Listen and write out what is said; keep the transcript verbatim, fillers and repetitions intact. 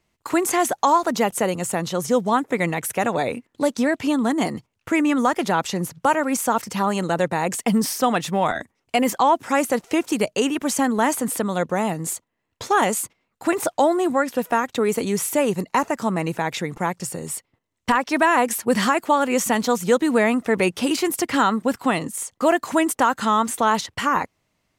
Quince has all the jet-setting essentials you'll want for your next getaway, like European linen, premium luggage options, buttery soft Italian leather bags, and so much more. And is all priced at fifty to eighty percent less than similar brands. Plus, Quince only works with factories that use safe and ethical manufacturing practices. Pack your bags with high-quality essentials you'll be wearing for vacations to come with Quince. Go to quince.com slash pack